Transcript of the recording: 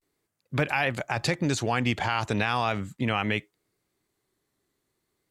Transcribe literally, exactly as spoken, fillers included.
but I've, I've taken this windy path, and now I've, you know, I make